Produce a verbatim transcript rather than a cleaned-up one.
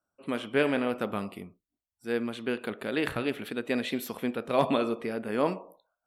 משבר מניות הבנקים. זה משבר כלכלי, חריף, לפי דעתי אנשים סוחבים את הטראומה הזאת עד היום.